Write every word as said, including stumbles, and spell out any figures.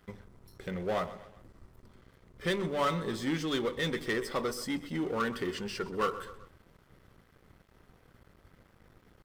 pin one. Pin one is usually what indicates how the C P U orientation should work.